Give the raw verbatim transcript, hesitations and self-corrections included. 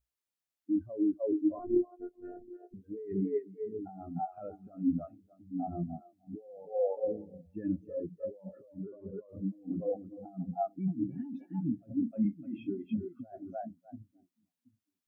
in Holy Holy Israeli um, Palestinian um, war, genocide, even research